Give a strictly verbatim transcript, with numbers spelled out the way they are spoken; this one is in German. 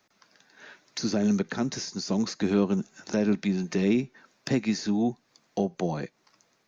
Zu seinen bekanntesten Songs gehören "That'll Be the Day", "Peggy Sue", "Oh Boy!